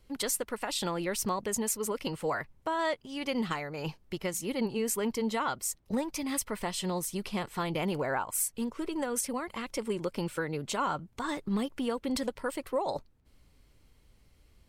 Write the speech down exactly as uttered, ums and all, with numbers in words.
Just the professional your small business was looking for. But you didn't hire me because you didn't use LinkedIn Jobs. LinkedIn has professionals you can't find anywhere else, including those who aren't actively looking for a new job, but might be open to the perfect role.